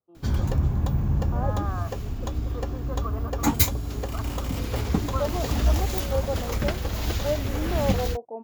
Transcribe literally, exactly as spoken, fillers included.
¿Cómo, cómo te fue con eso? Fue lindo verlo con